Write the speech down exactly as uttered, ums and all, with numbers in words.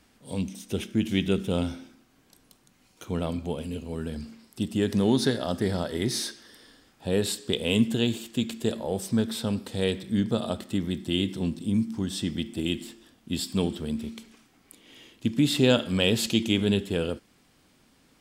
Und da spielt wieder der Colombo eine Rolle. Die Diagnose A D H S heißt beeinträchtigte Aufmerksamkeit, Überaktivität und Impulsivität ist notwendig. Die bisher meistgegebene Therapie